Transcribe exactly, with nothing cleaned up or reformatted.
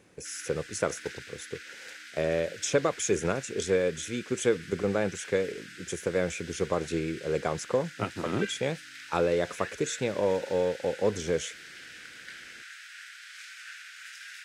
Scenopisarstwo po prostu. E, trzeba przyznać, że drzwi i klucze wyglądają troszkę i przedstawiają się dużo bardziej elegancko, Aha. faktycznie, ale jak faktycznie o, o, o odrzesz